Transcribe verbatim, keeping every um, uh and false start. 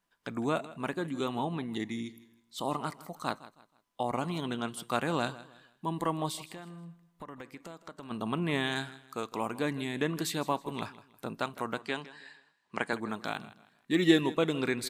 Kedua, mereka juga mau menjadi seorang advokat, orang yang dengan sukarela mempromosikan produk kita ke teman-temannya, ke keluarganya, dan ke siapapun lah tentang produk yang mereka gunakan. Jadi jangan lupa dengerin